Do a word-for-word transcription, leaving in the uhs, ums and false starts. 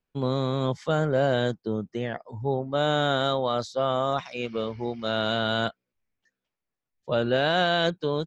فلا تطعهما وصاحبهما فلا تطع